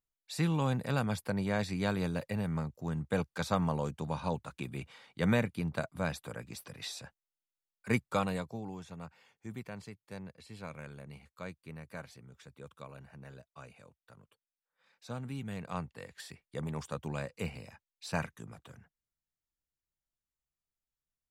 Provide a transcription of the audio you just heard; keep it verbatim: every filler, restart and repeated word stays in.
Silloin elämästäni jäisi jäljelle enemmän kuin pelkkä sammaloituva hautakivi ja merkintä väestörekisterissä. Rikkaana ja kuuluisana hyvitän sitten sisarelleni kaikki ne kärsimykset, jotka olen hänelle aiheuttanut. Saan viimein anteeksi ja minusta tulee eheä, särkymätön.